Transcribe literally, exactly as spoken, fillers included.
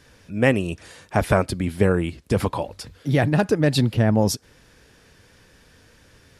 many have found to be very difficult. Yeah, not to mention camels.